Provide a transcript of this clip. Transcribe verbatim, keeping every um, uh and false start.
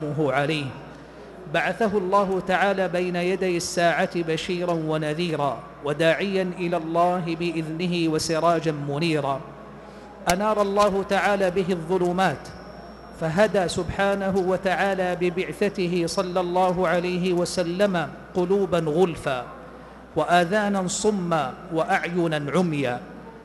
عليه بعثه الله تعالى بين يدي الساعة بشيرا ونذيرا وداعيا إلى الله بإذنه وسراجا منيرا، أنار الله تعالى به الظلمات، فهدى سبحانه وتعالى ببعثته صلى الله عليه وسلم قلوبا غلفا وآذانا صما وأعينا عميا.